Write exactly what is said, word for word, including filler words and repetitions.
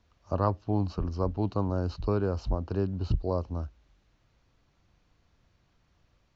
рапунцель запутанная история смотреть бесплатно